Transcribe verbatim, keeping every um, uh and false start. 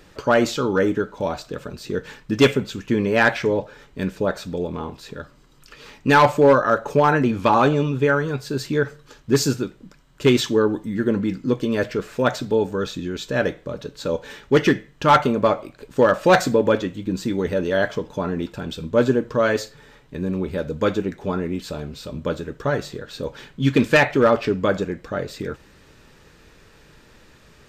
price or rate or cost difference here, the difference between the actual and flexible amounts here. Now for our quantity volume variances here, this is the case where you're going to be looking at your flexible versus your static budget. So what you're talking about for our flexible budget, you can see we had the actual quantity times some budgeted price, and then we had the budgeted quantity times some budgeted price here. So you can factor out your budgeted price here.